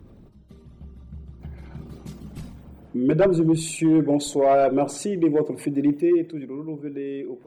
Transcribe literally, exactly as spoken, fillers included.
Mesdames et messieurs, bonsoir. Merci de votre fidélité. Toujours renouvelée au